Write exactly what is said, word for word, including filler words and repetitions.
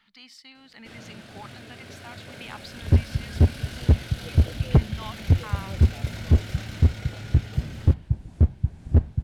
D C Us, and it is important that it starts with the absolute D C Us because you cannot have